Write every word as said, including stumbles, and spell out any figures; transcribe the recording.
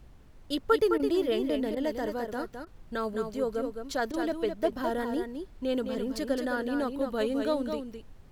ఇప్పటి నుండి రెండు నెలల తర్వాత నా ఉద్యోగం, చదువుల పెద్ద భారాన్ని నేను భరించగలనా అని నాకు భయంగా ఉంది.